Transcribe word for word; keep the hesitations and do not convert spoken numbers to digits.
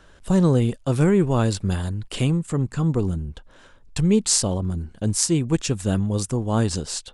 Finally, a very wise man came from Cumberland to meet Solomon and see which of them was the wisest.